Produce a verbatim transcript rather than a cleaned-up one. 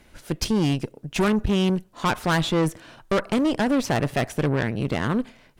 fatigue, joint pain, hot flashes, or any other side effects that are wearing you down,